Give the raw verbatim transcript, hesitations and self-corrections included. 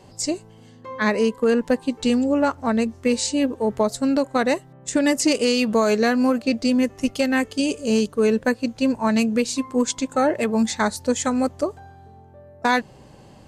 আর এই কোয়েল পাখির ডিমগুলো অনেক বেশি ও পছন্দ করে। শুনেছি এই ব্রয়লার মুরগির ডিমের থেকে নাকি এই কোয়েল পাখির ডিম অনেক বেশি পুষ্টিকর এবং স্বাস্থ্যসম্মত। তার